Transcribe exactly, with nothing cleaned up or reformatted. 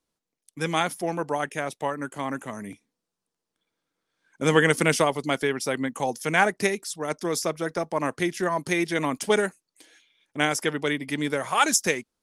than my former broadcast partner, Connor Carney. And then we're going to finish off with my favorite segment called Fanatic Takes, where I throw a subject up on our Patreon page and on Twitter. And I ask everybody to give me their hottest take